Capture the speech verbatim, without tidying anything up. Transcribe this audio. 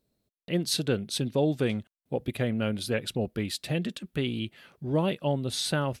Incidents involving what became known as the Exmoor Beast tended to be right on the south